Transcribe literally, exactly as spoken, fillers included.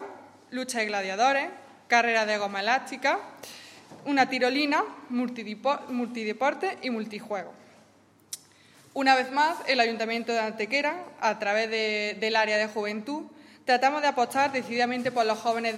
lucha de gladiadores, carrera de goma elástica, una tirolina, multideporte y multijuego. Una vez más, el Ayuntamiento de Antequera, a través de, del área de juventud, tratamos de apostar decididamente por los jóvenes